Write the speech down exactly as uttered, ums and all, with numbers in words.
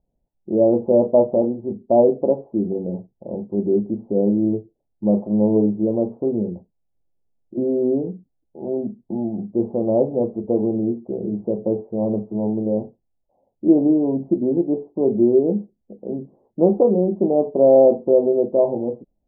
E ela só é passada de pai para filho, né? É um poder que segue uma cronologia masculina. E um, um personagem, né, o protagonista, ele se apaixona por uma mulher e ele utiliza desse poder não somente, né, para alimentar o romance